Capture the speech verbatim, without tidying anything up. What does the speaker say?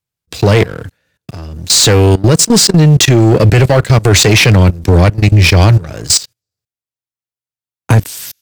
player. Um, so let's listen into a bit of our conversation on broadening genres. I've